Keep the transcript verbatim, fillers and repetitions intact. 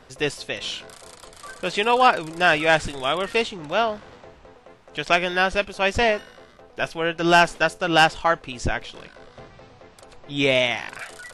is this fish. Because you know what? Now you're asking why we're fishing. Well, just like in the last episode I said, that's where the last, that's the last heart piece actually. Yeah.